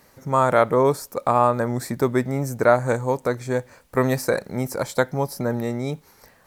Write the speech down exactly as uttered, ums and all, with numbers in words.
má radost a nemusí to být nic drahého, takže pro mě se nic až tak moc nemění.